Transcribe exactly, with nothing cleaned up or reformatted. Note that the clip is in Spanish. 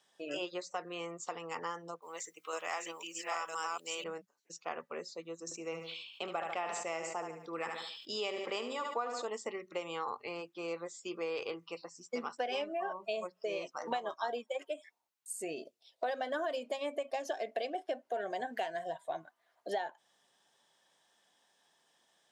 ellos también salen ganando con ese tipo de reality, drama, dinero, entonces claro, por eso ellos deciden embarcarse a esa aventura. ¿Y el premio? ¿Cuál suele ser el premio eh, que recibe el que resiste el más premio, tiempo? Este, es bueno, ahorita el que, sí, por lo menos ahorita en este caso, el premio es que por lo menos ganas la fama, o sea,